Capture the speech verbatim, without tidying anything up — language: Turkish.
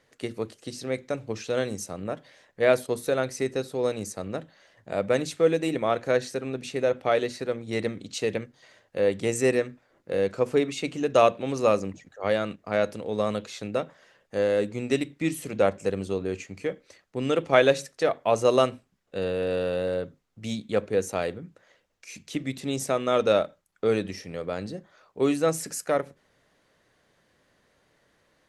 ge- vakit geçirmekten hoşlanan insanlar veya sosyal anksiyetesi olan insanlar. E, Ben hiç böyle değilim. Arkadaşlarımla bir şeyler paylaşırım, yerim, içerim, e, gezerim. E, Kafayı bir şekilde dağıtmamız lazım çünkü hayat, hayatın olağan akışında. E, Gündelik bir sürü dertlerimiz oluyor çünkü. Bunları paylaştıkça azalan e, bir yapıya sahibim. Ki ki bütün insanlar da öyle düşünüyor bence. O yüzden sık sık